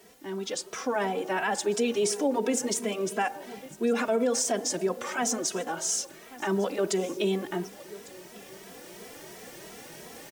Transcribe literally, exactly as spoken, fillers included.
And we just pray that as we do these formal business things, that we will have a real sense of your presence with us and what you're doing in and